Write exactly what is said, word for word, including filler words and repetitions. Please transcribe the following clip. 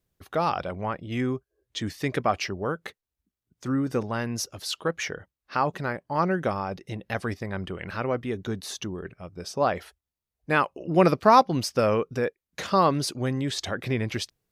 of God. I want you to think about your work through the lens of Scripture. How can I honor God in everything I'm doing? How do I be a good steward of this life? Now, one of the problems, though, that comes when you start getting interested